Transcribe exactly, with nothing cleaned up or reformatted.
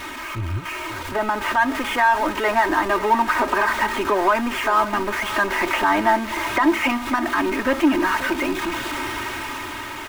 Mhm. Wenn man zwanzig Jahre und länger in einer Wohnung verbracht hat, die geräumig war und man muss sich dann verkleinern, dann fängt man an, über Dinge nachzudenken.